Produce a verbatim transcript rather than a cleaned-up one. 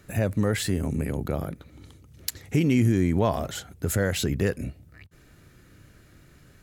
have mercy on me, O God. He knew who he was. The Pharisee didn't.